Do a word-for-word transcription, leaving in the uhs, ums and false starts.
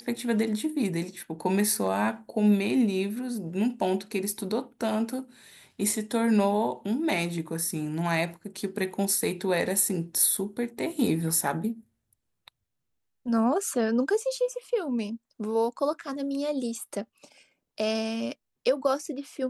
perspectiva dele de vida. Ele, tipo, começou a comer livros num ponto que ele estudou tanto e se tornou um médico, assim, numa época que o preconceito era, assim, super terrível, sabe? Nossa, eu nunca assisti esse filme. Vou colocar na minha lista. É, eu gosto de filme